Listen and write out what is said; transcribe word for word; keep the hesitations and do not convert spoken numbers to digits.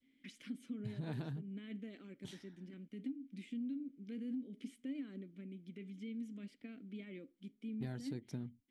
Baştan sonra işte nerede arkadaş edineceğim dedim. Düşündüm ve dedim o pistte yani hani gidebileceğimiz başka bir yer yok. Gittiğimizde Gerçekten.